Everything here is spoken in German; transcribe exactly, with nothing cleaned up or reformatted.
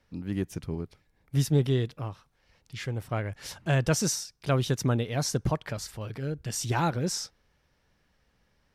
Wie geht's dir, Tobit? Wie es mir geht? Ach, die schöne Frage. Äh, das ist, glaube ich, jetzt meine erste Podcast-Folge des Jahres.